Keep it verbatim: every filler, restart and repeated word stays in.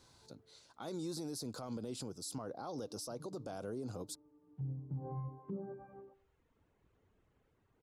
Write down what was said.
I'm using this in combination with a smart outlet to cycle the battery in hopes